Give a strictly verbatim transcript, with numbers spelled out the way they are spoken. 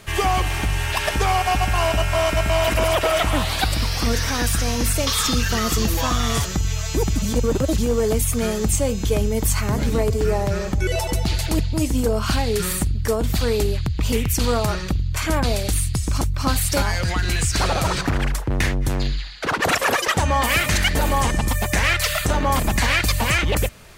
Podcasting since two thousand five. You were, you were listening to Gamertag Radio with, with your hosts Godfrey, Pete Rock, Paris, Poster. I want this Come on, come on, come on.